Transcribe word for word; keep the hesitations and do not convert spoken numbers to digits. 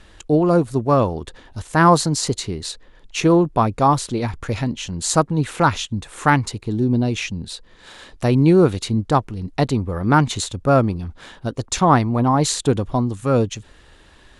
All over the world, a thousand cities, chilled by ghastly apprehension, suddenly flashed into frantic illuminations. They knew of it in Dublin, Edinburgh, Manchester, Birmingham, at the time when I stood upon the verge of